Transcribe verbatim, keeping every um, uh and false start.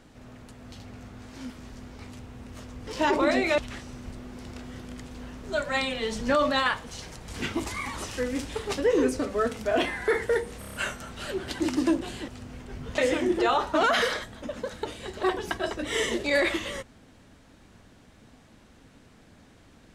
Where are you going? The rain is no match. For me, I think this would work better. You're dumb. You're.